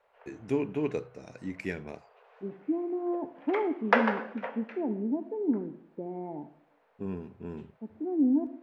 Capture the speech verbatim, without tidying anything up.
え、どうどうだった？雪山。雪山、そうですね、でも実はにがつにも行って、うんうん。こちらにがつ